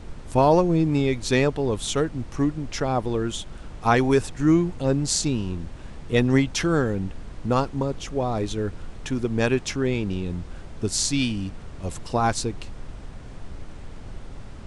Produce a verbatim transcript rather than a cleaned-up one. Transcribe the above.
Following the example of certain prudent travelers, I withdrew unseen, and returned, not much wiser, to the Mediterranean, the sea of classic